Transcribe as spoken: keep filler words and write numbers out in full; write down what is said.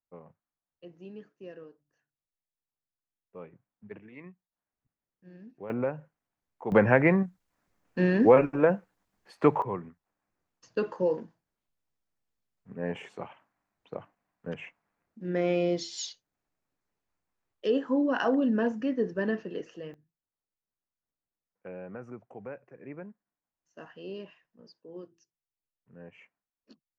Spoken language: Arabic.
اه. اديني اختيارات. طيب، برلين مم. ولا كوبنهاجن مم. ولا ستوكهولم؟ ستوكهولم. ماشي، صح صح. ماشي ماشي. ايه هو اول مسجد اتبنى في الاسلام؟ آه مسجد قباء تقريبا. صحيح، مظبوط. ماشي.